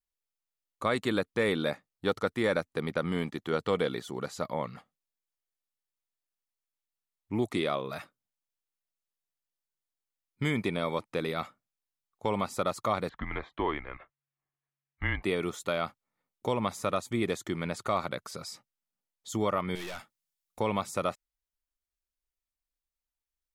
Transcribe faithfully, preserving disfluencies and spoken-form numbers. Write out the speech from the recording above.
Kaikille teille, jotka tiedätte, mitä myyntityö todellisuudessa on. Lukijalle. Myyntineuvottelija kolmesataakahdeksankymmentätoinen. Myyntiedustaja kolmesataaviisikymmentäkahdeksan. Suoramyyjä kolmesataa